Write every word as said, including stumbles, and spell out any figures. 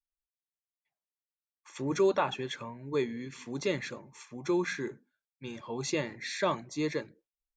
福州大学城位于福建省福州市闽侯县上街镇。